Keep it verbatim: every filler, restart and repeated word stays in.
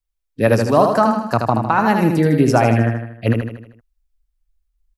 Let us welcome Kapampangan interior designer and